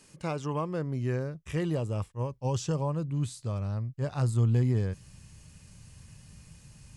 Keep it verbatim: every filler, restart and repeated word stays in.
تجربه‌ام بهم میگه خیلی از افراد عاشقانه دوست دارن که عضله